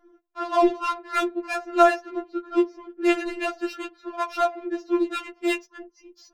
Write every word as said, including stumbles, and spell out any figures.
Darauf angelangt, diverse Leistungen zu kürzen, wäre der erste Schritt zum Abschaffen des Solidaritätsprinzips.